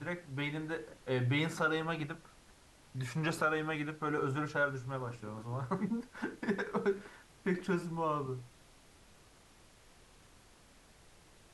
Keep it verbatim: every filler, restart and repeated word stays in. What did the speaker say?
Direkt beynimde e, beyin sarayıma gidip düşünce sarayıma gidip böyle özürlü şeyler düşünmeye başlıyorum o zaman. Tek çözüm bu abi.